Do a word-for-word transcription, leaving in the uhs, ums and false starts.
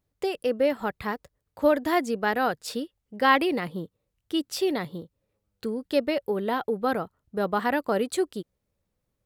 ତେ ଏବେ ହଠାତ୍ ଖୋର୍ଦ୍ଧା ଯିବାର ଅଛି, ଗାଡ଼ି ନାହିଁ, କିଛି ନାହିଁ, ତୁ କେବେ ଓଲା ଉବର ବ୍ୟବହାର କରିଛୁ କି?